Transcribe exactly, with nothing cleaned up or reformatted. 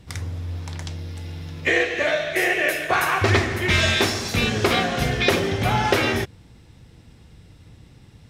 Is there anybody?